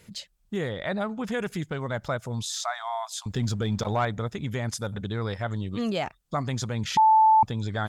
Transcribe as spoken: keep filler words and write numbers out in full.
Yeah, and um, we've heard a few people on our platforms say, oh, some things are being delayed, but I think you've answered that a bit earlier, haven't you? Yeah. Some things are being sh- things are going